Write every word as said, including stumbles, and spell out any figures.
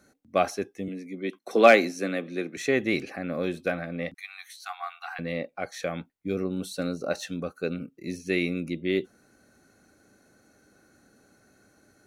bahsettiğimiz gibi kolay izlenebilir bir şey değil. Hani o yüzden hani günlük zamanda hani akşam yorulmuşsanız açın bakın, izleyin gibi